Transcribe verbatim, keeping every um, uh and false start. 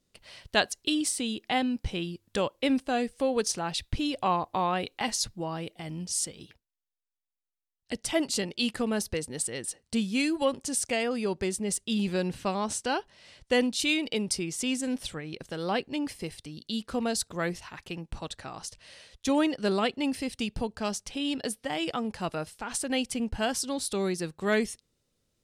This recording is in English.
That's ecmp.info forward slash P-R-I-S-Y-N-C. Attention e-commerce businesses, do you want to scale your business even faster? Then tune into season three of the Lightning fifty e-commerce growth hacking podcast. Join the Lightning fifty podcast team as they uncover fascinating personal stories of growth